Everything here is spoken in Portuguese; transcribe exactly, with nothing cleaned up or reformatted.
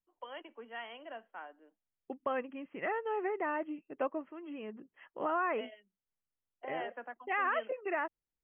O Pânico já é engraçado. O Pânico em si. É, não, é verdade. Eu tô confundindo. Uai. É, é, é você tá confundindo. Você acha engraçado?